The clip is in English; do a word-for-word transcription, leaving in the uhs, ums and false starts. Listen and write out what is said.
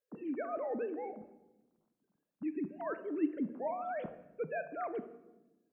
You got all this? You can partially comply, but that's not what